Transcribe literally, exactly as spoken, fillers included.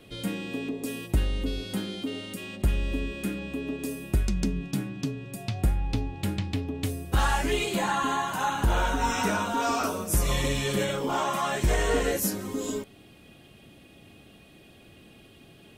Maria, Maria, Yesu.